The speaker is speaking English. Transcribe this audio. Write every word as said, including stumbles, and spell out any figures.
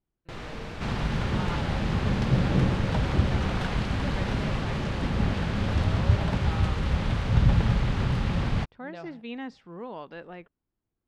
Taurus's no. Venus ruled. It like